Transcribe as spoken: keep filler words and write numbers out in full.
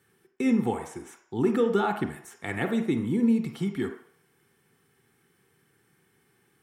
invoices, legal documents, and everything you need to keep your